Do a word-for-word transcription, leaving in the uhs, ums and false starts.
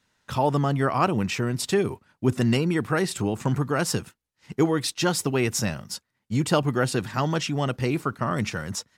Call them on your auto insurance too with the Name Your Price tool from Progressive. It works just the way it sounds. You tell Progressive how much you want to pay for car insurance,